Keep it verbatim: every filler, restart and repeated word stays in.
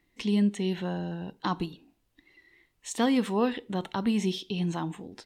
cliënt even Abby. Stel je voor dat Abby zich eenzaam voelt.